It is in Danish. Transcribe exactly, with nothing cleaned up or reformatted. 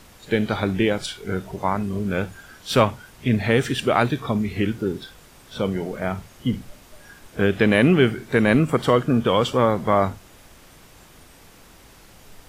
den, der har lært øh, Koranen udenad. Så en hafiz vil aldrig komme i helvedet, som jo er ild. Øh, den, anden, den anden fortolkning, der også var, var